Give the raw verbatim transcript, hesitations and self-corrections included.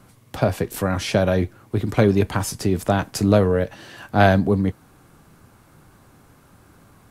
perfect for our shadow. We can play with the opacity of that to lower it um, when we